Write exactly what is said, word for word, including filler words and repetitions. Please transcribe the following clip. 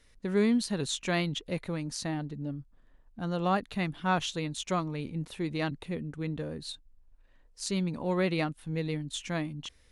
The rooms had a strange echoing sound in them, and the light came harshly and strongly in through the uncurtained windows. Seeming already unfamiliar and strange,